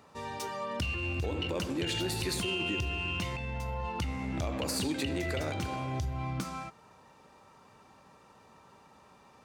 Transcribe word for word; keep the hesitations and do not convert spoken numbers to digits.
Он по внешности судит, а по сути никак.